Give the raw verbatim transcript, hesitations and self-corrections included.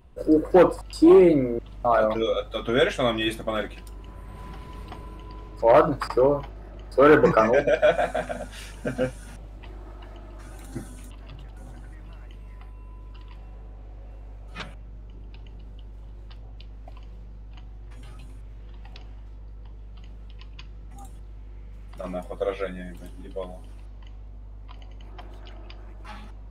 уход в тень, не знаю. Ты, ты, ты уверен, что она мне есть на фонарики? Ладно, все. Сори, баканул. Да, нахуй отражение ебало.